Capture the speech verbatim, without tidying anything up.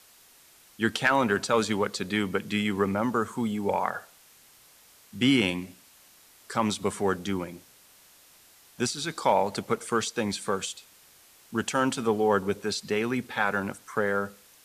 Your calendar tells you what to do, but do you remember who you are? Being comes before doing. This is a call to put first things first. Return to the Lord with this daily pattern of prayer